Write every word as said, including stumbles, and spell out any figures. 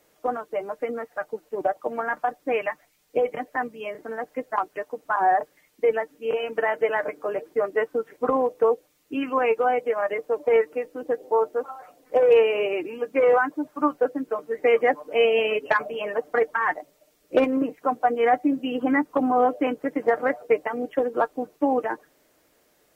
conocemos en nuestra cultura como la parcela, ellas también son las que están preocupadas de las siembras, de la recolección de sus frutos, y luego de llevar eso, ver que sus esposos eh, llevan sus frutos, entonces ellas eh, también los preparan. En mis compañeras indígenas como docentes, ellas respetan mucho la cultura,